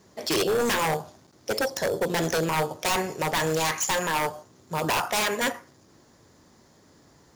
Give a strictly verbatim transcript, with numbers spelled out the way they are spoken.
chuyển màu cái thuốc thử của mình từ màu cam, màu vàng nhạt sang màu màu đỏ cam hết.